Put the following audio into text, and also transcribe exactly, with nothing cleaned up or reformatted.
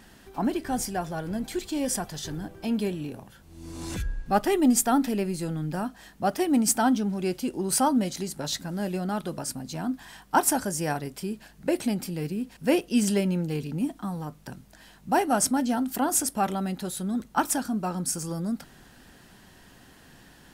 Amerikan silahlarının Türkiye'ye satışını engelliyor. Batı Ermenistan televizyonunda Batı Ermenistan Cumhuriyeti Ulusal Meclis Başkanı Leonardo Basmacyan, Artsak'ı ziyareti, beklentileri ve izlenimlerini anlattı. Bay Basmacyan, Fransız parlamentosunun Artsak'ın bağımsızlığının